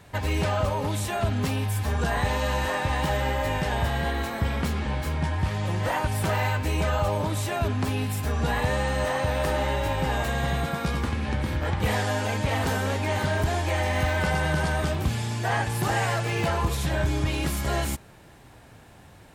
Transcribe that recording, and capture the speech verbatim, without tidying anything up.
The ocean meets the land. That's where the ocean meets the land. Again and again and again and again. That's where the ocean meets the